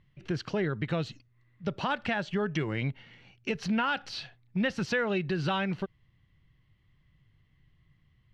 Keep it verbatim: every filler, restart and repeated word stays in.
make this clear, because the podcast you're doing, it's not necessarily designed for